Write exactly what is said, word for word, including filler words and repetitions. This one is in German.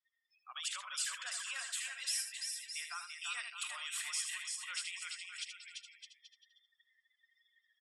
Aber ich glaube, dass Lukas eher ein Typ ist, der dann eher Treue festhält oder steht.